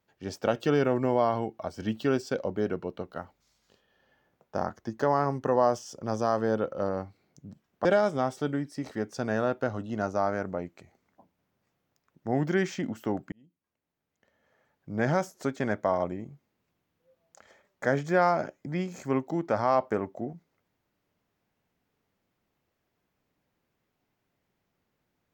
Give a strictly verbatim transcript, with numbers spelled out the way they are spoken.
že ztratili rovnováhu a zřítili se obě do potoka. Tak, teďka mám pro vás na závěr, uh, která z následujících vět se nejlépe hodí na závěr bajky. Moudřejší ustoupí, nehas, co tě nepálí, každý chvilku tahá pilku,